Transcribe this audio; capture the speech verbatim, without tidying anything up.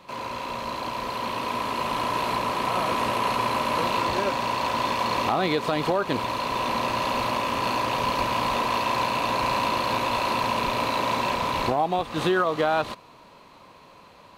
I think this thing's working. We're almost to zero, guys.